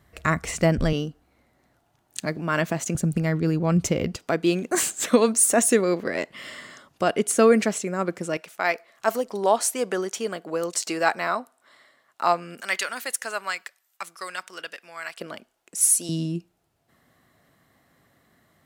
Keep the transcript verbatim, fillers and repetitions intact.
accidentally like manifesting something I really wanted by being so obsessive over it. But it's so interesting now because like if I I've like lost the ability and like will to do that now, um and I don't know if it's because I'm like I've grown up a little bit more and I can like see